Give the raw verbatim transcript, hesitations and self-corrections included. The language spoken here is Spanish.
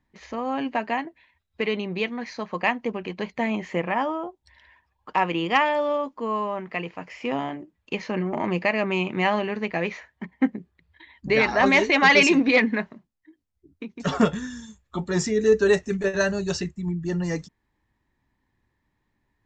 sol bacán, pero en invierno es sofocante porque tú estás encerrado, abrigado, con calefacción, y eso no, me carga, me, me da dolor de cabeza. De Ya, verdad ok, me hace mal el comprensible. invierno. Comprensible, tú eres team verano, yo soy team invierno y aquí